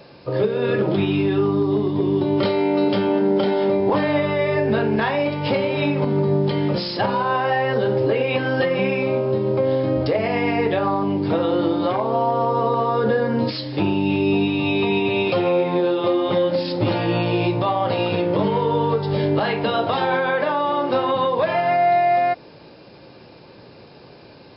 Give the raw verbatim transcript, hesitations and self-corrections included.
Could wheel when the night came silently lay dead on Culloden's field. Speed, bonny boat, like the bird on the